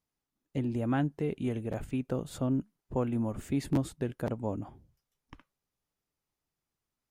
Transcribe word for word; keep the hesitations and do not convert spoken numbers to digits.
El diamante y el grafito son polimorfismos del carbono.